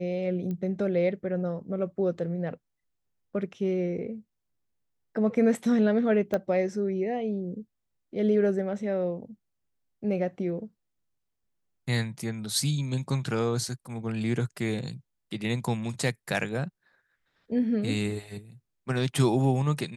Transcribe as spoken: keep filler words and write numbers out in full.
él, intento leer, pero no, no lo pudo terminar porque como que no estaba en la mejor etapa de su vida y, y el libro es demasiado negativo. Entiendo, sí, me he encontrado a veces como con libros que, que tienen como mucha carga. Ujú. Eh, bueno, de hecho hubo uno que